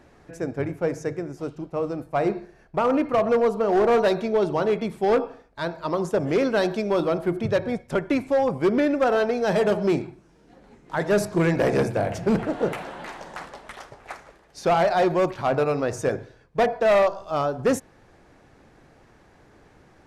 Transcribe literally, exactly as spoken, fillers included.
and thirty-five seconds. This was two thousand five. My only problem was my overall ranking was one eighty-four and amongst the male ranking was one fifty. That means thirty-four women were running ahead of me. I just couldn't digest that. So I, I worked harder on myself. But uh, uh, this